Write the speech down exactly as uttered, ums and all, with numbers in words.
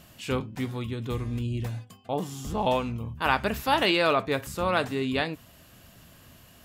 C'ho più voglio dormire. Ho sonno. Allora, per fare io la piazzola di Young